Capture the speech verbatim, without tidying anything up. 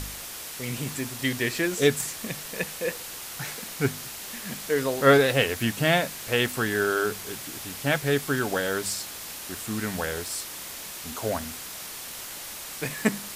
we need to do dishes. It's there's a or, hey, if you can't pay for your if you can't pay for your wares, your food and wares, in coin.